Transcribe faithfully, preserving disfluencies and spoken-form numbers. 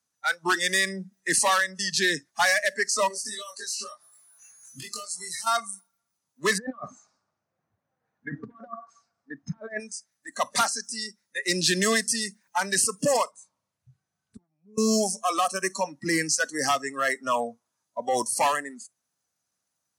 and bringing in a foreign D J, hire Epic Song Steel Orchestra. Because we have within us the product, the talent, the capacity, the ingenuity, and the support to move a lot of the complaints that we're having right now about foreign influence.